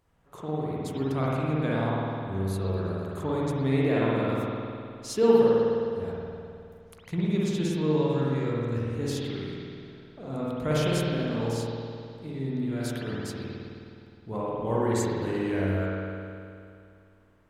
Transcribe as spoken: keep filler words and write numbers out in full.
Coins. We're talking about real silver. Coins made out of silver. Yeah. Can you give us just a little overview of the history of precious metals in U S currency? Well, more recently, uh,